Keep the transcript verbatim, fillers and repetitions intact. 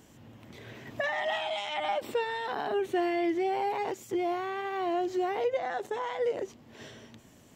Ele faz isso, faz isso.